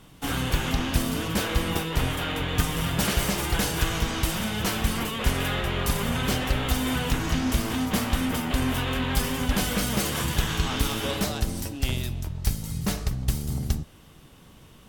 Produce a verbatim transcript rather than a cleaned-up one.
Она была с ним.